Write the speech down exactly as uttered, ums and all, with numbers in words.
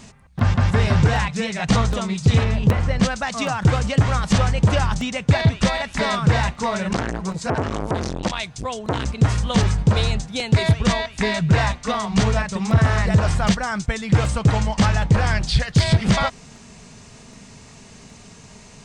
Black llega todo mi G. Desde Nueva York y el Bronx conectado directo a tu corazón. Black con hermano Gonzalo. Mike Pro knocking the flows, me entiendes bro. The Black con Mulato Man. Ya lo sabrán, peligroso como alacrán.